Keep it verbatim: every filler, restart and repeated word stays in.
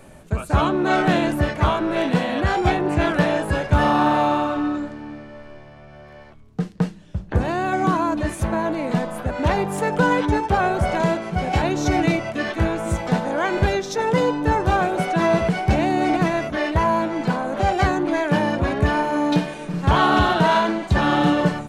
For summer is a coming in and winter is a gone. Where are the Spaniards that made so great a boast? Oh, that they shall eat the goose feather and we shall eat the roast. Oh, in every land, oh, the land wherever we go. Talento,